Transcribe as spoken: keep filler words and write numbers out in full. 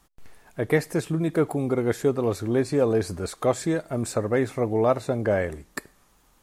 Aquesta és l'única congregació de l'Església a l'est d'Escòcia amb serveis regulars en gaèlic.